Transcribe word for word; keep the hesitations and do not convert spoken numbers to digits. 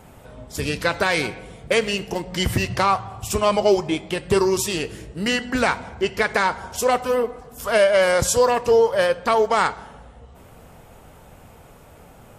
C'est que kataye et min konkifika sunamoko de keterosi mibla ikata suratu suratu tauba